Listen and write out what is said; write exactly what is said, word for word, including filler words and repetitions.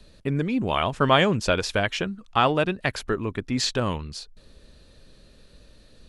In the meanwhile, for my own satisfaction, I'll let an expert look at these stones.